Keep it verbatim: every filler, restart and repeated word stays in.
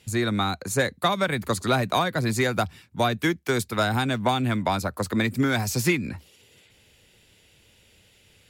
silmää. Se kaverit, koska lähit aikaisin sieltä, vai tyttöystävä ja hänen vanhempansa, koska menit myöhässä sinne?